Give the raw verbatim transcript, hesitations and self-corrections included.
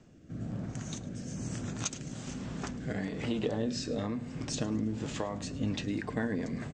Alright, hey guys, um, it's time to move the frogs into the aquarium.